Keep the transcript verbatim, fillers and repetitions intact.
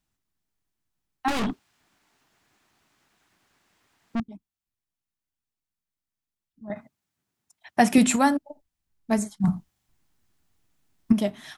Ah oui, ok. Ouais. Parce que tu vois, nous- vas-y, dis-moi. Ok.